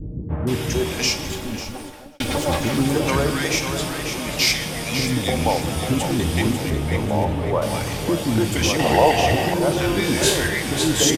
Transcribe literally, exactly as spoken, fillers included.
traditions, generations, for moments, a long way.